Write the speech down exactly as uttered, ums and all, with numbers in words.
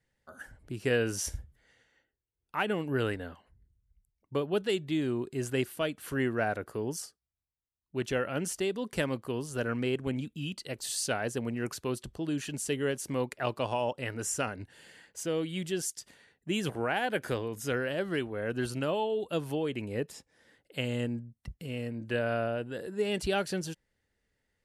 because I don't really know. But what they do is they fight free radicals, which are unstable chemicals that are made when you eat, exercise, and when you're exposed to pollution, cigarette smoke, alcohol, and the sun. So you just, these radicals are everywhere. There's no avoiding it. And and uh, the, the antioxidants are